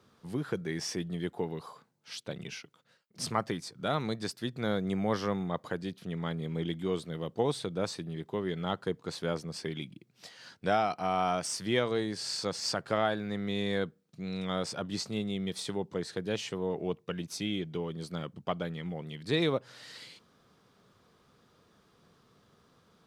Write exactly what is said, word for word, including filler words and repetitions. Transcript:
выхода из средневековых штанишек. Смотрите, да, мы действительно не можем обходить вниманием религиозные вопросы, да, средневековье накрепко связано с религией, да, а с верой, с сакральными с объяснениями всего происходящего от политии до, не знаю, попадания молнии в дерево.